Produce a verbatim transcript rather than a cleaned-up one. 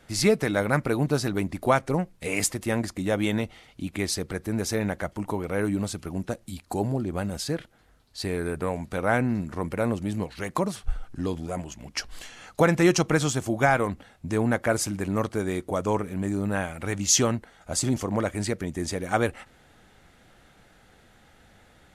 diecisiete, la gran pregunta es el veinticuatro, este tianguis que ya viene y que se pretende hacer en Acapulco, Guerrero, y uno se pregunta, ¿y cómo le van a hacer? ¿Se romperán, romperán los mismos récords? Lo dudamos mucho. cuarenta y ocho presos se fugaron de una cárcel del norte de Ecuador en medio de una revisión, así lo informó la agencia penitenciaria. A ver...